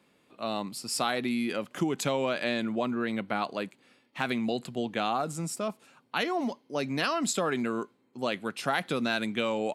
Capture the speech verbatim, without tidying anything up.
um, society of Kuo-toa and wondering about like having multiple gods and stuff. I almost like now I'm starting to like retract on that and go,